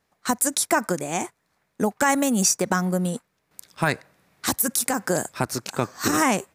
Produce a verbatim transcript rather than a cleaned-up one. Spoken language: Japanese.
初企画でろっかいめにして番組。はい。初企画。初企画。はい。